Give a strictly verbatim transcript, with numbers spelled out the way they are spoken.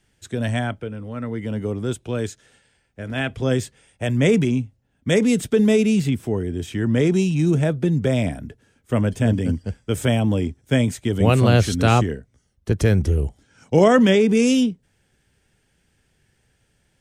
it's going to happen and when are we going to go to this place and that place. And maybe, maybe it's been made easy for you this year. Maybe you have been banned from attending the family Thanksgiving One function last stop this year. To tend to. Or maybe